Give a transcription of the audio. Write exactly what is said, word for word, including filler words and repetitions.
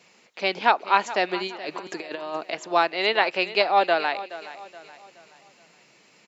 can help us family like go together as one, and then like can get all the like